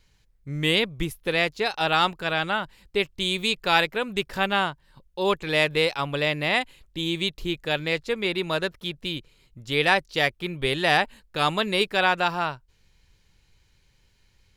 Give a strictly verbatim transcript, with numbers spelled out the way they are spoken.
में बिस्तरै च अराम करा ना आं ते टी.वी. कार्यक्रम दिक्खा ना आं। होटलै दे अमले ने टी.वी. ठीक करने च मेरी मदद कीती जेह्ड़ा चैक्क-इन बेल्लै कम्म नेईं करा दा हा।